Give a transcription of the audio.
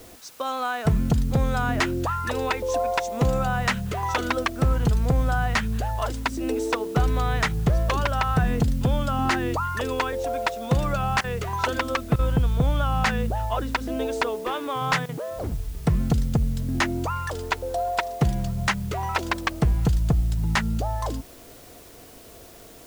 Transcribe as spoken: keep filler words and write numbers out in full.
Spotlight, moonlight, nigga, why you trippin', get your Mariah. Tryna look good in the moonlight. All these pussy niggas so bad, mine. Spotlight, moonlight, nigga, why you trippin', get your Mariah. Tryna look good in the moonlight. All these pussy niggas so bad, mine.